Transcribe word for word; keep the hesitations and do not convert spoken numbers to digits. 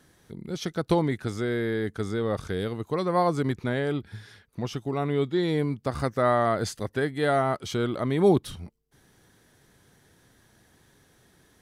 נשק אטומי כזה, כזה או אחר, וכל הדבר הזה מתנהל, כמו שכולנו יודעים, תחת האסטרטגיה של עמימות.